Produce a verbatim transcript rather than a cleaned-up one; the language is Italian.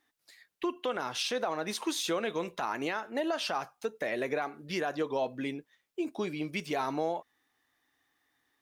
Tutto nasce da una discussione con Tania nella chat Telegram di Radio Goblin, in cui vi invitiamo